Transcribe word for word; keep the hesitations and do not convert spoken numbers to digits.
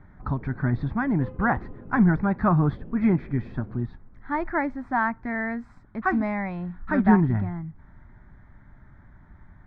Culture Crisis. My name is Brett. I'm here with my co-host. Would you introduce yourself, please? Hi, Crisis Actors. It's Hi. Mary. How We're you doing today? Again.